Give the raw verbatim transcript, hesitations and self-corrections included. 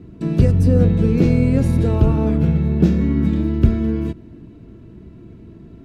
Get to be a star.